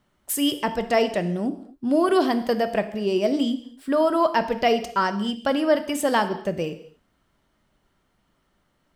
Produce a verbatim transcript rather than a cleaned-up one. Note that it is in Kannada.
ಕ್ಸಿ-ಅಪಟೈಟ್ ಅನ್ನು ಮೂರು ಹಂತದ ಪ್ರಕ್ರಿಯೆಯಲ್ಲಿ ಫ್ಲೋರೋಅಪಟೈಟ್ ಆಗಿ ಪರಿವರ್ತಿಸಲಾಗುತ್ತದೆ.